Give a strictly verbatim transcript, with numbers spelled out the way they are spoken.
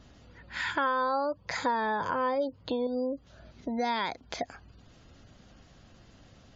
How can I do that?